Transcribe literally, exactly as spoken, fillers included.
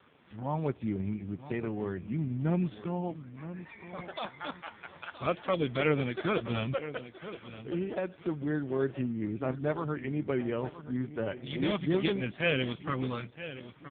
What's wrong with you? And he would say the word, you numbskull. That's probably better than it could have been. He had some weird words he used. I've never heard anybody else use that. You know, if you get in his head, it was probably like.